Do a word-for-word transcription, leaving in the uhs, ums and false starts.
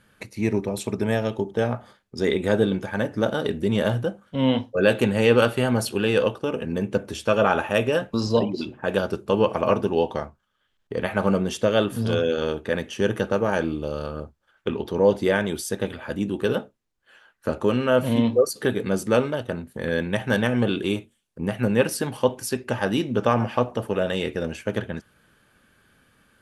كتير وتعصر دماغك وبتاع زي اجهاد الامتحانات، لا الدنيا اهدى. امم. ولكن هي بقى فيها مسؤولية اكتر، ان انت بتشتغل على حاجة بالظبط. ريل، حاجة هتتطبق على ارض الواقع. يعني احنا كنا بنشتغل بالظبط. في، كانت شركة تبع ال- القطارات يعني والسكك الحديد وكده. فكنا في امم. تاسك نازله لنا، كان في ان احنا نعمل ايه، ان احنا نرسم خط سكة حديد بتاع محطة فلانية كده، مش فاكر كان